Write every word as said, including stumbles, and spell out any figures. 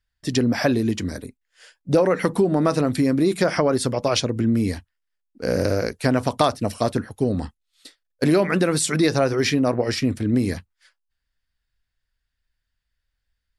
الناتج المحلي الإجمالي. دور الحكومة مثلا في أمريكا حوالي سبعة عشر بالمئة كنفقات نفقات الحكومة. اليوم عندنا في السعودية ثلاثة وعشرين أربعة وعشرين بالمئة.